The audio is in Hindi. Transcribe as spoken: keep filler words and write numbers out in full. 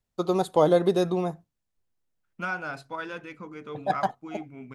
तो तुम्हें स्पॉइलर भी दे दूं मैं? ना ना, स्पॉइलर देखोगे तो आपको ही